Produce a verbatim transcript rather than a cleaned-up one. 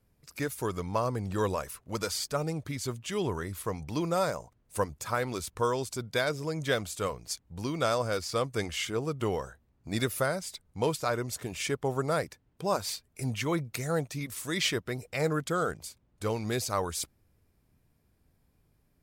Gift for the mom in your life with a stunning piece of jewelry from Blue Nile. From timeless pearls to dazzling gemstones, Blue Nile has something she'll adore. Need it fast? Most items can ship overnight. Plus, enjoy guaranteed free shipping and returns. Don't miss our